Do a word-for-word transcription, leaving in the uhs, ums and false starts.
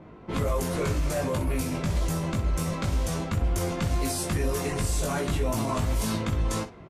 Broken memory is still inside your heart.